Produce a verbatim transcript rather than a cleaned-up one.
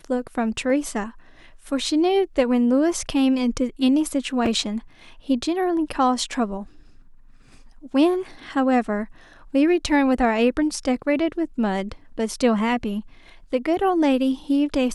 look from Teresa, for she knew that when Louis came into any situation, he generally caused trouble. When, however, we returned with our aprons decorated with mud, but still happy, the good old lady heaved a